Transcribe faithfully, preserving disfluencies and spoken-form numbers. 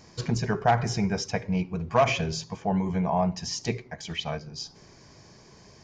consider practicing this technique with brushes before moving on to stick exercises.